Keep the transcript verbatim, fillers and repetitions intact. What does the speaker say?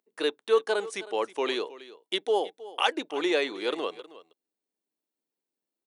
Crypto currency portfolio ഇപ്പോ അടിപൊളിയായി ഉയർന്നു വന്നു.